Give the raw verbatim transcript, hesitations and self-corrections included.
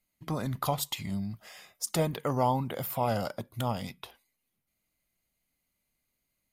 People in costume stand around a fire at night.